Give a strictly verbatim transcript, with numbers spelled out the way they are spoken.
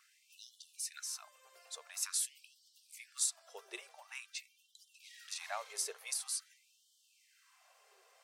Vacinação. Sobre esse assunto, ouvimos Rodrigo Leite, gerente de serviços